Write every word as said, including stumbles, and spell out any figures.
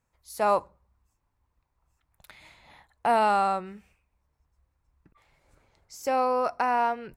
So, um, so um,